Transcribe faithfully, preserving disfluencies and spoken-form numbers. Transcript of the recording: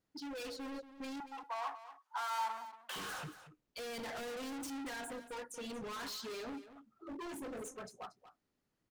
Situation with Queen Football. Um, in early two thousand fourteen, WashU. Who is the best sports watch?